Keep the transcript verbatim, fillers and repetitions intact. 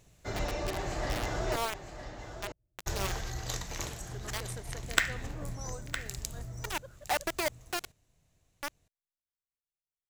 Você quer que eu não durma hoje mesmo, né? É porque